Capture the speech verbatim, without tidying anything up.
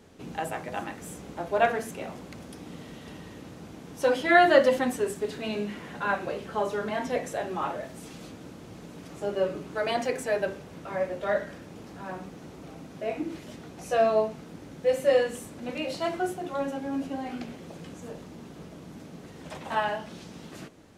as academics of whatever scale. So here are the differences between um, what he calls romantics and moderates. So the romantics are the, are the dark um, thing. So this is, maybe, should I close the door? Is everyone feeling, is it, uh,